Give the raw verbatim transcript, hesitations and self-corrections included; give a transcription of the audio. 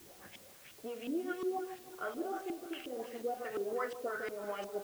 Give you a little sneak peek into what the reward program was